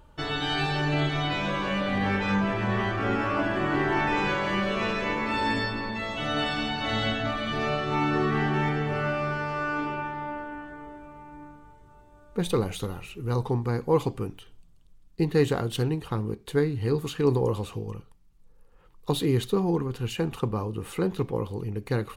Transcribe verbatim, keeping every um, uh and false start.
Beste luisteraars, welkom bij Orgelpunt. In deze uitzending gaan we twee heel verschillende orgels horen. Als eerste horen we het recent gebouwde Vlentrop-orgel in de kerk